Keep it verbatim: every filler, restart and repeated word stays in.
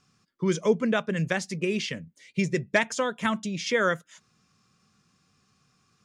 who has opened up an investigation. He's the Bexar County Sheriff.